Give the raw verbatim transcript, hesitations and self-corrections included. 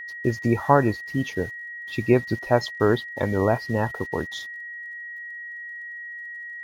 is the hardest teacher. She gives the test first and the lesson afterwards.